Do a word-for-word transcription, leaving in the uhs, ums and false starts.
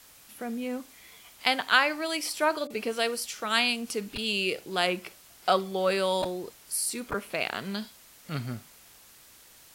from you. And I really struggled because I was trying to be like a loyal super fan. Mm-hmm.